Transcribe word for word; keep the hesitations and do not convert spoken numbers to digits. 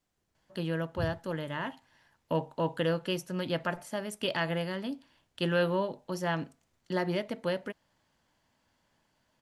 que yo lo pueda tolerar o, o creo que esto no, y aparte sabes que agrégale que luego, o sea, la vida te puede